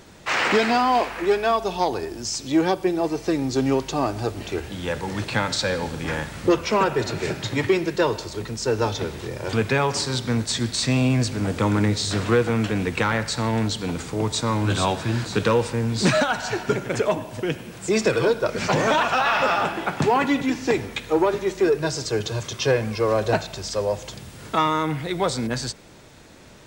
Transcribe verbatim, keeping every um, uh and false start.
You're now, you're now the Hollies. You have been other things in your time, haven't you? Yeah, but we can't say it over the air. Well, try a bit of it. You've been the Deltas, we can say that over the air. The Deltas, been the Two Teens, been the Dominators of Rhythm, been the Gaiatones, been the Four Tones. The Dolphins. The Dolphins. The Dolphins. He's never heard that before. Why did you think, or why did you feel it necessary to have to change your identity so often? Um, it wasn't necessary.